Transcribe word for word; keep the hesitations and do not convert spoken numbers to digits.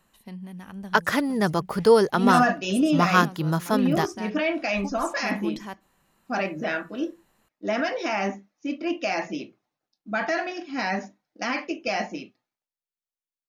ꯑꯈꯟꯅꯕ ꯈꯨꯗꯣꯜ ꯑꯃ ꯃꯍꯥꯛꯀꯤ ꯃꯐꯝꯗ For example, lemon has citric acid, buttermilk has lactic acid.